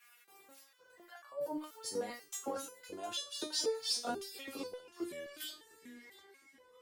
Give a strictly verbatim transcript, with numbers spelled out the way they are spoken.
The album was met with commercial success and favorable reviews.